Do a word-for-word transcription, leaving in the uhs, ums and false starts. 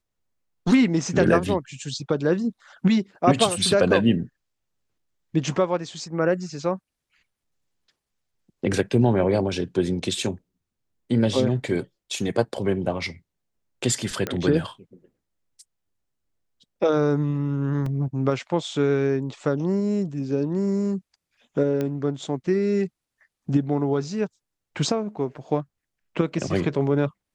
Oui, mais si tu de as de la l'argent, vie. tu ne te soucies pas de la vie. Oui, à Oui, tu te part, je suis soucies pas de la d'accord. vie. Mais tu peux avoir des soucis de maladie, c'est ça? Exactement, mais regarde, moi, j'allais te poser une question. Ouais. Imaginons que tu n'aies pas de problème d'argent. Qu'est-ce qui ferait ton Ok. bonheur? Euh, bah, je pense euh, une famille, des amis, euh, une bonne santé, des bons loisirs, tout ça, quoi. Pourquoi? Toi, qu'est-ce qui ferait ton bonheur?